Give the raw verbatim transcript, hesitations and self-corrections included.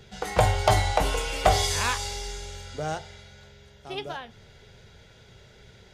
Mbak. Tambah.